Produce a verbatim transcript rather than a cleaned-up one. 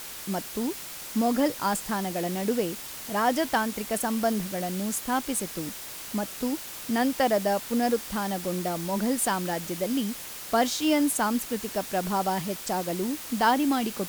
ಮತ್ತು ಮೊಘಲ್ ಆಸ್ಥಾನಗಳ ನಡುವೆ ರಾಜತಾಂತ್ರಿಕ ಸಂಬಂಧಗಳನ್ನು ಸ್ಥಾಪಿಸಿತು ಮತ್ತು ನಂತರದ ಪುನರುತ್ಥಾನಗೊಂಡ ಮೊಘಲ್ ಸಾಮ್ರಾಜ್ಯದಲ್ಲಿ ಪರ್ಷಿಯನ್ ಸಾಂಸ್ಕೃತಿಕ ಪ್ರಭಾವ ಹೆಚ್ಚಾಗಲು ದಾರಿ ಮಾಡಿಕೊಟ್ಟಿತು.